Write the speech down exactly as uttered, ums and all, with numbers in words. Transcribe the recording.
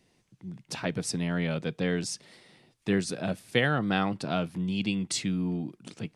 type of scenario that there's there's a fair amount of needing to like